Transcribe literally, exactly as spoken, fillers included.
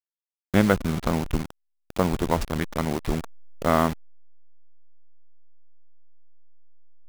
Nem vetlenül tanultunk, tanultuk azt, amit tanultunk. Uh,